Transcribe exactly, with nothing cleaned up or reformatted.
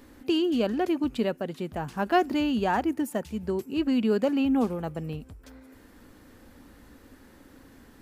ಎಲ್ಲರಿಗೂ ಚಿರಪರಿಚಿತ. ಹಾಗಾದ್ರೆ ಯಾರಿದು ಸತ್ತಿದ್ದು ಈ ವಿಡಿಯೋದಲ್ಲಿ ನೋಡೋಣ ಬನ್ನಿ.